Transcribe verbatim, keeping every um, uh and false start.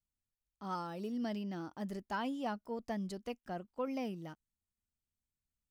ಆ ಅಳಿಲ್ಮರಿನ ಅದ್ರ್ ತಾಯಿ ಯಾಕೋ ತನ್ ಜೊತೆಗ್ ಕರ್ಕೊಳ್ಲೇ ಇಲ್ಲ.